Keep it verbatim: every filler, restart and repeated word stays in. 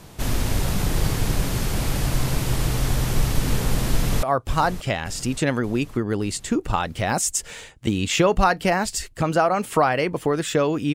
Our podcast, each and every week we release two podcasts. The show podcast comes out on Friday before the show